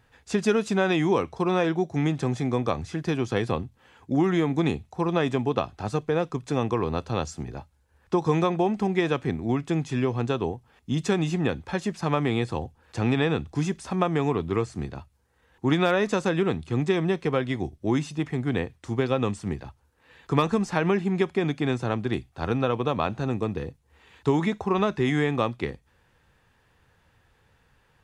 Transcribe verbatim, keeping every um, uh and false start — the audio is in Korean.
실제로 지난해 유월 코로나십구 국민정신건강 실태조사에선 우울 위험군이 코로나 이전보다 다섯 배나 급증한 걸로 나타났습니다. 또 건강보험 통계에 잡힌 우울증 진료 환자도 이천이십 년 팔십사만 명에서 작년에는 구십삼만 명으로 늘었습니다. 우리나라의 자살률은 경제협력개발기구 오이시디 평균의 두 배가 넘습니다. 그만큼 삶을 힘겹게 느끼는 사람들이 다른 나라보다 많다는 건데 더욱이 코로나 대유행과 함께